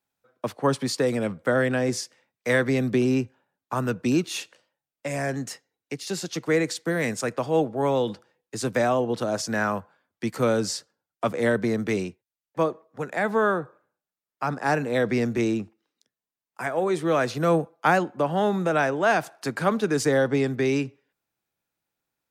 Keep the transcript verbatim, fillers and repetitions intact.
of course, be staying in a very nice Airbnb on the beach. And it's just such a great experience. Like the whole world is available to us now because of Airbnb. But whenever I'm at an Airbnb, I always realize, you know, I the home that I left to come to this Airbnb,